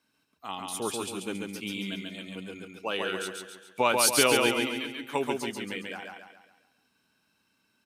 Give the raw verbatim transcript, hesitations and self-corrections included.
um, sources within the team and, and within the players, but still, COVID's even made that